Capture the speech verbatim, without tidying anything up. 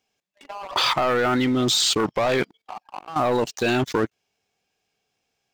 Hieronymus survived all of them for